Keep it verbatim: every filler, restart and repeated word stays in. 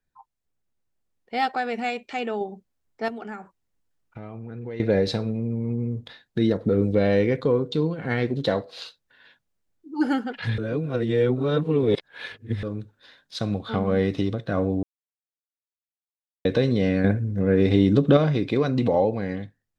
Thế là quay về thay thay đồ ra muộn học. Không, anh quay về xong đi dọc đường về các cô các chú ai cũng chọc, lớn mà ghê quá luôn. Xong một Ừ. hồi thì bắt đầu về tới nhà rồi, thì lúc đó thì kiểu anh đi bộ mà,